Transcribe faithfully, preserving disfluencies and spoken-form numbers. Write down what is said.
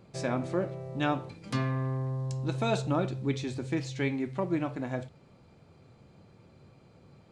sound for it. Now, the first note, which is the fifth string, you're probably not going to have